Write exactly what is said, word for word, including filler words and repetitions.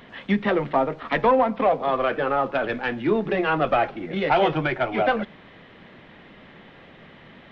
You tell him, Father. I don't want trouble. All right, then I'll tell him. And you bring Anna back here. Yes, I yes. want to make her welcome.